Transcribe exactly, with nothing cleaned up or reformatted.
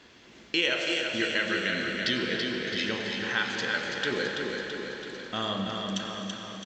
if you're ever going to do it, because you don't have to ever do it, um,